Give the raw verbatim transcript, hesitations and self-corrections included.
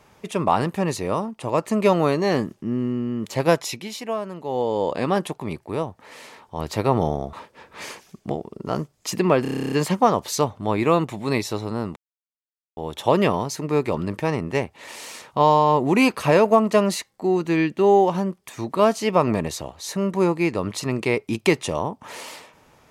좀 많은 편이세요? 저 같은 경우에는 음, 제가 지기 싫어하는 거에만 조금 있고요. 어, 제가 뭐, 뭐, 난 지든 말든 상관없어. 뭐, 이런 부분에 있어서는 뭐, 전혀 승부욕이 없는 편인데, 어, 우리 가요광장 식구들도 한 두 가지 방면에서 승부욕이 넘치는 게 있겠죠.